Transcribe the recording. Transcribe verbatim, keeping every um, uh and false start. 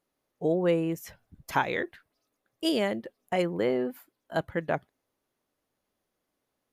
always tired, and I live a productive